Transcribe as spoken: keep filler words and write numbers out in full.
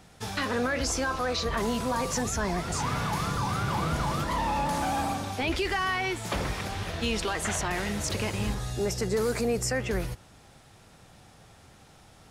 I have an emergency operation. I need lights and sirens. Thank you, guys. You used lights and sirens to get here. Mister DeLuca needs surgery.